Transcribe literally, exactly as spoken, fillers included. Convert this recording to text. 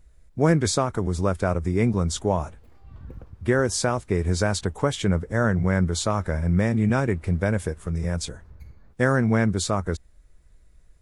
Wan-Bissaka was left out of the England squad. Gareth Southgate has asked a question of Aaron Wan-Bissaka, and Man United can benefit from the answer. Aaron Wan-Bissaka